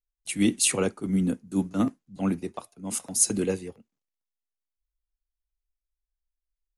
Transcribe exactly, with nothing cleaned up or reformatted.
Situé sur la commune d'Aubin, dans le département français de l'Aveyron.